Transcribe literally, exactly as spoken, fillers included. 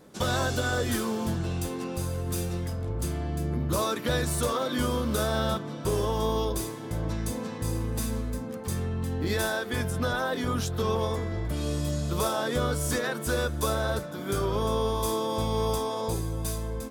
Падаю горькой солью на пол. Я ведь знаю, что твое сердце подвел.